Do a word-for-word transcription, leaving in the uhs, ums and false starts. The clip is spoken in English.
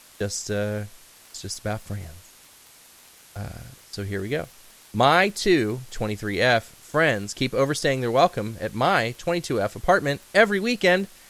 just uh, it's just about friends. Uh, so here we go. My two twenty-three F friends keep overstaying their welcome at my twenty-two F apartment every weekend